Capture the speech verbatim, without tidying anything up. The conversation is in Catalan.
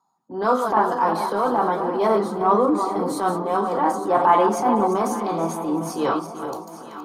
No obstant això, la majoria dels nòduls en són neutres i apareixen només en extinció.